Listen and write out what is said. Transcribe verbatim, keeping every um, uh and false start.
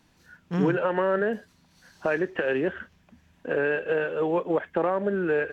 والامانه هاي للتاريخ واحترام